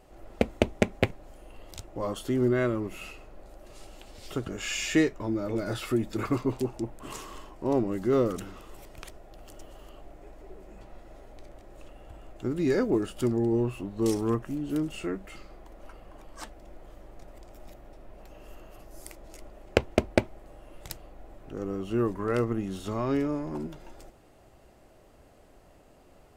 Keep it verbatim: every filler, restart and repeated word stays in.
Wow, Steven Adams took a shit on that last free throw. Oh my god. Anthony Edwards, Timberwolves, the rookies insert. Got a zero gravity Zion.